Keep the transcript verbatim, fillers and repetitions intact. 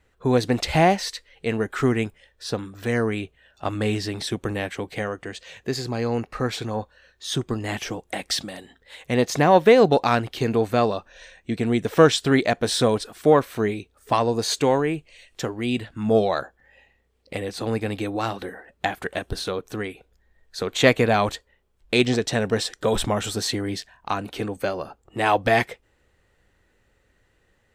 who has been tasked in recruiting some very amazing supernatural characters. This is my own personal Supernatural X-Men, and it's now available on Kindle Vella. You can read the first three episodes for free. Follow the story to read more, and it's only going to get wilder after episode three. So check it out. Agents of Tenebris, Ghost Marshals, the series on Kindle Vella. Now back